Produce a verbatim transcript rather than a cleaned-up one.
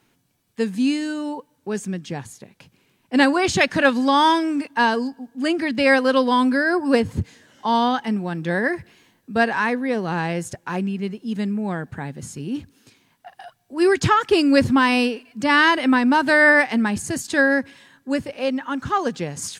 The view was majestic. And I wish I could have long uh, lingered there a little longer with awe and wonder, but I realized I needed even more privacy. We were talking with my dad and my mother and my sister with an oncologist